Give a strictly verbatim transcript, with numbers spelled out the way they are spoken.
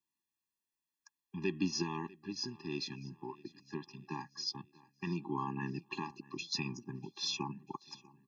The bizarre presentation involved thirteen ducks, an iguana and a platypus changed the mood somewhat.